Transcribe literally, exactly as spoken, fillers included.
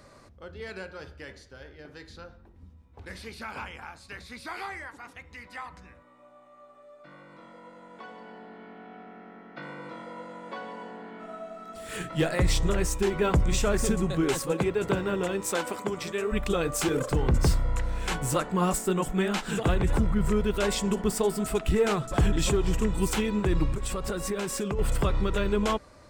Und ihr nennt euch Gangster, ihr Wichser? Eine Schießerei hast, eine Schießerei, ihr verfickte Idioten! Ja, echt nice, Digga, wie scheiße du bist, weil jeder deiner Lines einfach nur Generic Lines sind und... Sag mal, hast du noch mehr? Eine Kugel würde reichen, du bist aus dem Verkehr. Ich hör dich nur groß reden, denn du Bitch verteilst die heiße Luft, frag mal deine Mom.